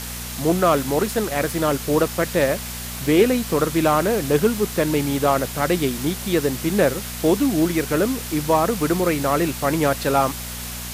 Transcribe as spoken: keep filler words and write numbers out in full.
முன்னாள் மொரிசன் அரசினால் போடப்பட்ட வேலை தொடர்பிலான நெகிழ்வுத்தன்மை மீதான தடையை நீக்கியதன் பின்னர் பொது ஊழியர்களும் இவ்வாறு விடுமுறை நாளில் பணியாற்றலாம்.